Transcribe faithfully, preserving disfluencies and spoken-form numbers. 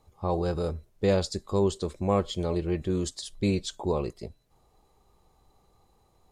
however, bears the cost of marginally reduced speech quality.